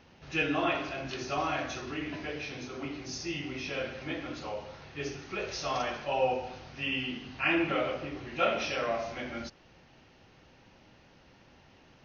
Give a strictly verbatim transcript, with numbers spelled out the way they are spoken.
delight and desire to read fictions that we can see we share the commitment of is the flip side of the anger of people who don't share our commitments.